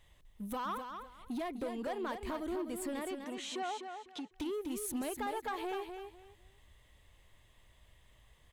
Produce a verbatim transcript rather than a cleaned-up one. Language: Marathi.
वा, या डोंगर माथ्यावरून दिसणारे दृश्य किती विस्मयकारक आहे.